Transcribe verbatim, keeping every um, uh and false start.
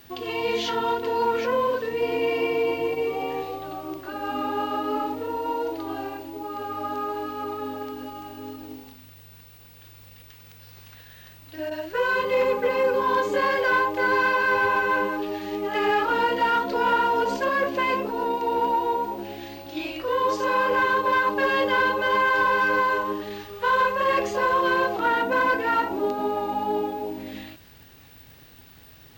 qui chante aujourd'hui tout comme autrefois, devenu plus grand c'est la terre, terre d'artois au sol fécond, qui console à ma peine amère avec ce refrain vagabond.